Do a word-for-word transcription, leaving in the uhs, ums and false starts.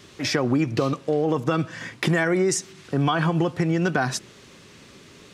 Show we've done all of them. Canary is, in my humble opinion, the best.